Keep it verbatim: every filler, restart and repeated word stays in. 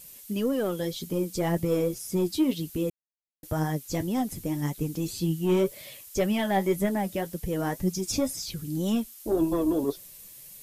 纽约了是点加别社区里边把怎么样子点啦点这些月怎么样啦的在那叫做陪娃投资七十九年嗯嗯嗯